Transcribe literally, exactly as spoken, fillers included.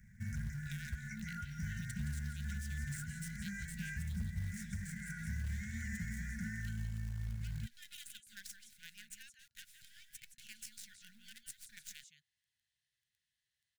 Cancel your unwanted subscription.